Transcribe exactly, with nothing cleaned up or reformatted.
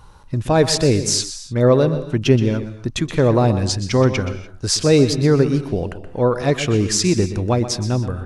In five states, Maryland, Virginia, the two Carolinas, and Georgia, the slaves nearly equaled, or actually exceeded, the whites in number.